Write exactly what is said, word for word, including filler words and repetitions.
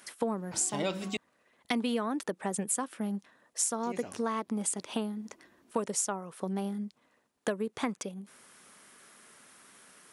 former self, and beyond the present suffering, saw the gladness at hand for the sorrowful man, the repenting.